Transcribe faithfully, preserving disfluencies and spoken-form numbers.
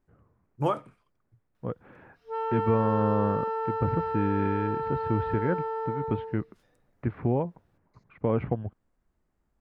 Ouais. Ouais. Et ben, et ben ça c'est ça c'est aussi réel, t'as vu, parce que des fois, je parle, je prends mon